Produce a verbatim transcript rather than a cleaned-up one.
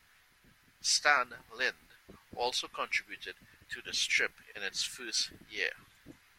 Stan Lynde also contributed to the strip in its first year.